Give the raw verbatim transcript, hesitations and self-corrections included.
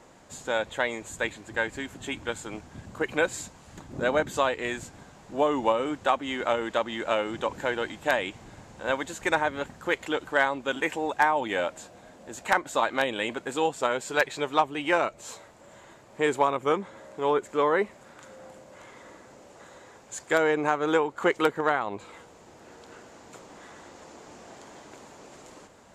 Uh, train station to go to for cheapness and quickness. Their website is wowo w o w o dot co dot u k, and we're just going to have a quick look around the Little Owl Yurt. It's a campsite mainly, but there's also a selection of lovely yurts. Here's one of them in all its glory. Let's go in and have a little quick look around.